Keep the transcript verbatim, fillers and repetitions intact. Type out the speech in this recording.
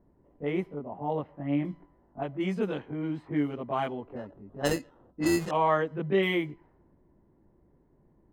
faith or the Hall of Fame, uh, these are the who's who of the Bible characters, right? These are the big